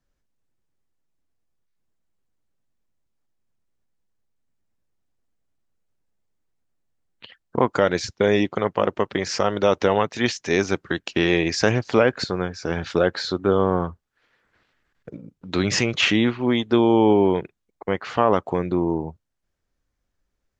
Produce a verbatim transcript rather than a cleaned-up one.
Pô, cara, isso daí, quando eu paro pra pensar, me dá até uma tristeza, porque isso é reflexo, né? Isso é reflexo do, do incentivo e do. Como é que fala? Quando